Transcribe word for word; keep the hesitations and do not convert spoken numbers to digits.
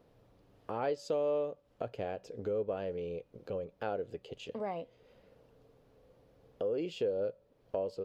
I saw a cat go by me going out of the kitchen. Right. Alicia also